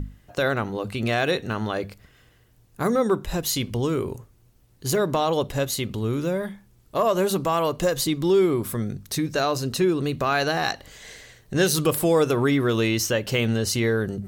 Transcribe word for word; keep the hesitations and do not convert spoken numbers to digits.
there and I'm looking at it and I'm like, I remember Pepsi Blue. Is there a bottle of Pepsi Blue there? Oh, there's a bottle of Pepsi Blue from two thousand two. Let me buy that. And this is before the re-release that came this year in